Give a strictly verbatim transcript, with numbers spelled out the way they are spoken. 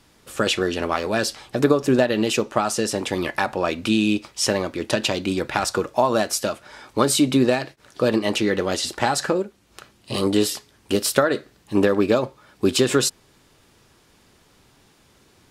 fresh version of iOS. You have to go through that initial process, entering your Apple I D, setting up your Touch I D, your passcode, all that stuff. Once you do that, go ahead and enter your device's passcode and just get started. And there we go. We just received